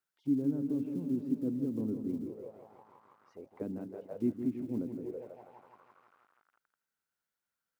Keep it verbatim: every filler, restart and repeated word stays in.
qu'il a l'intention de s'établir dans le pays. Ces Kanaks défricheront la terre.